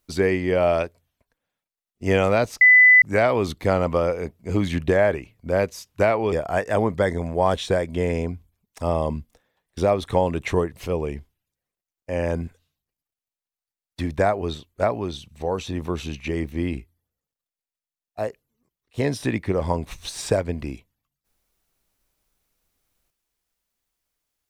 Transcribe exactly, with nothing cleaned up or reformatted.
was a, uh, you know, that's that was kind of a who's your daddy. That's that was. Yeah, I, I went back and watched that game because um, I was calling Detroit, Philly, and dude, that was that was varsity versus J V. I Kansas City could have hung seventy.